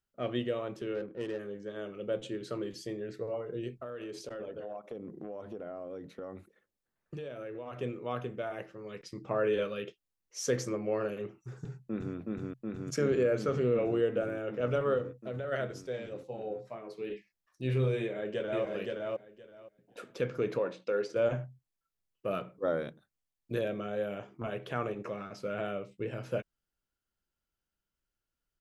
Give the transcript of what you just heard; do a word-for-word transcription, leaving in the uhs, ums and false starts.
I'll be going to an eight a.m. exam, and I bet you some of these seniors will already already start like walking walking out like drunk. Yeah, like walking walking back from like some party at like six in the morning. Mm-hmm, mm-hmm, mm-hmm, so yeah, it's definitely a weird dynamic. I've never I've never had to stay the full finals week. Usually I get out, yeah, I get out, I get out t- typically towards Thursday. But right. Yeah, my uh my accounting class I have we have that